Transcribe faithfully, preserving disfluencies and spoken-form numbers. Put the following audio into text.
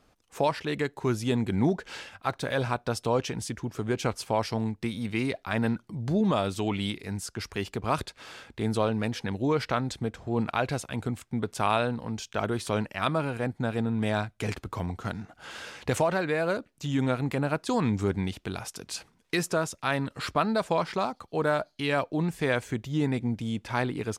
Vorschläge kursieren genug. Aktuell hat das Deutsche Institut für Wirtschaftsforschung D I W einen Boomer-Soli ins Gespräch gebracht. Den sollen Menschen im Ruhestand mit hohen Alterseinkünften bezahlen und dadurch sollen ärmere Rentnerinnen mehr Geld bekommen können. Der Vorteil wäre, die jüngeren Generationen würden nicht belastet. Ist das ein spannender Vorschlag oder eher unfair für diejenigen, die Teile ihres